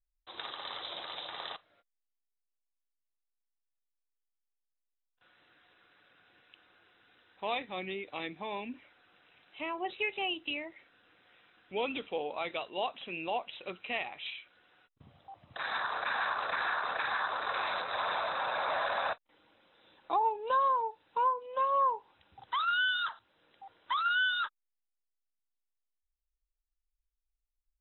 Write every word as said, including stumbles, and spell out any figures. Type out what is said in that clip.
Hi, honey, I'm home. How was your day, dear? Wonderful. I got lots and lots of cash. Oh, no! Oh, no!